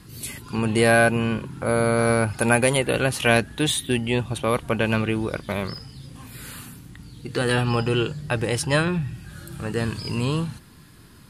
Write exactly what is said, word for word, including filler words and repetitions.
Kemudian eh, tenaganya itu adalah seratus tujuh horsepower pada enam ribu R P M. Itu adalah modul A B S nya. Kemudian ini